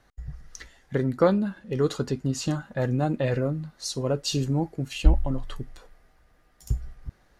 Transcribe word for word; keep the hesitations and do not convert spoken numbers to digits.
Rincón et l'autre technicien Hernán Herrón sont relativement confiants en leurs troupes.